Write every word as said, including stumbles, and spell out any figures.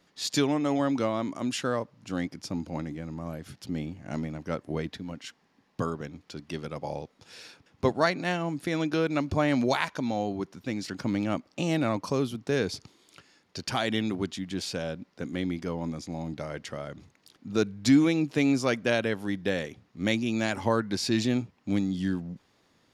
Still don't know where I'm going. I'm, I'm sure I'll drink at some point again in my life. It's me. I mean, I've got way too much bourbon to give it up all. But right now, I'm feeling good, and I'm playing whack-a-mole with the things that are coming up. And I'll close with this, to tie it into what you just said, that made me go on this long diatribe. The doing things like that every day, making that hard decision when you're